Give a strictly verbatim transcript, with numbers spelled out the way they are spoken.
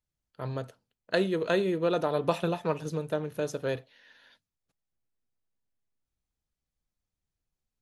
عامة اي اي بلد على البحر الاحمر لازم تعمل فيها سفاري.